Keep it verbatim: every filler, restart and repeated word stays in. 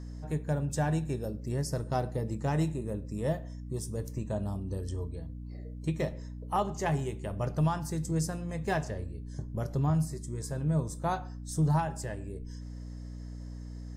के कर्मचारी की गलती है, सरकार के अधिकारी की गलती है कि उस व्यक्ति का नाम दर्ज हो गया। ठीक है, अब चाहिए क्या? वर्तमान सिचुएशन में क्या चाहिए? वर्तमान सिचुएशन में उसका सुधार चाहिए।